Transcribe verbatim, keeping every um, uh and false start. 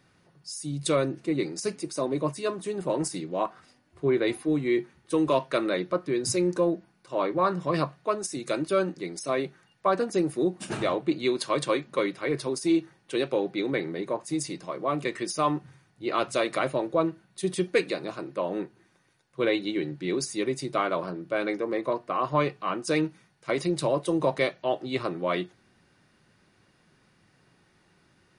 視像嘅形式接受美國之音專訪時話，佩里呼籲中國近嚟不斷升高台灣海峽軍事緊張形勢，拜登政府有必要採取具體嘅措施，進一步表明美國支持台灣嘅決心，以壓制解放軍咄咄逼人嘅行動。佩里議員表示，呢次大流行病令到美國打開眼睛，睇清楚中國嘅惡意行為。